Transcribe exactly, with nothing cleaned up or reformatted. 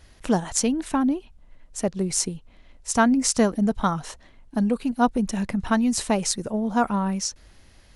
"Flirting, Fanny?" said Lucy, standing still in the path and looking up into her companion's face with all her eyes.